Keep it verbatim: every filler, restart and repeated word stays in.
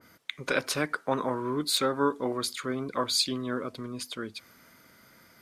The attack on our root server overstrained our senior administrator.